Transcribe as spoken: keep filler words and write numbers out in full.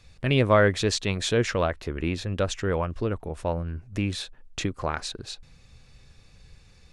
Many of our existing social activities, industrial and political, fall in these two classes.